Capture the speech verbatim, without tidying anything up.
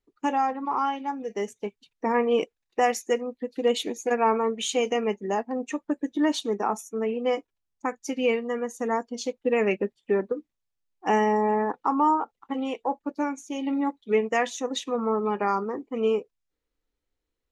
Kararıma ailem de destek çıktı. Hani derslerimin kötüleşmesine rağmen bir şey demediler. Hani çok da kötüleşmedi aslında. Yine takdir yerine mesela teşekkür eve götürüyordum. Ee, ama hani o potansiyelim yoktu benim ders çalışmamama rağmen. Hani